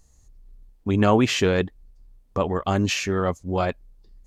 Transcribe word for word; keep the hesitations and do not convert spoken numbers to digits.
We know we should, but we're unsure of what